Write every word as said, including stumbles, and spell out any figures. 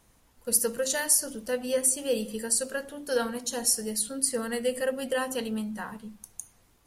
Questo processo, tuttavia, si verifica soprattutto da un eccesso di assunzione dei carboidrati alimentari.